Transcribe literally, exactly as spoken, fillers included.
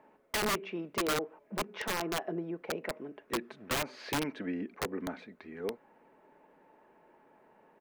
energy deal with China and the U K government? It does seem to be a problematic deal.